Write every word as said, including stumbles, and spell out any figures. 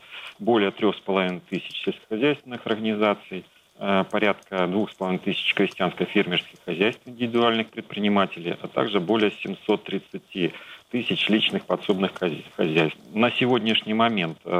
более трех с половиной тысяч сельскохозяйственных организаций, порядка двух с половиной тысяч крестьянско-фермерских хозяйств, индивидуальных предпринимателей, а также более семьсот тридцать тысяч личных подсобных хозяйств. На сегодняшний момент